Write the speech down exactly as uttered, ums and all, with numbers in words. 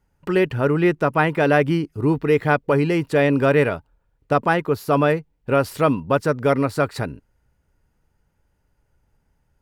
टेम्प्लेटहरूले तपाईँका लागि रूपरेखा पहिल्यै चयन गरेर तपाईँको समय र श्रम बचत गर्न सक्छन्।